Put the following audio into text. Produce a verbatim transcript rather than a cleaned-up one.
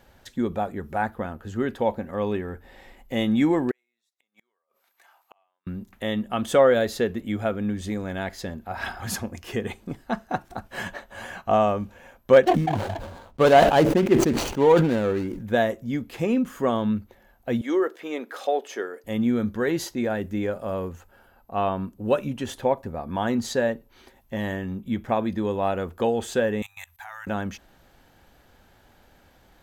Ask you about your background, because we were talking earlier, and you were raised in Europe. Um, and I'm sorry I said that you have a New Zealand accent. I was only kidding. um, but but I, I think it's extraordinary that you came from a European culture and you embraced the idea of um, what you just talked about, mindset, and you probably do a lot of goal setting and paradigm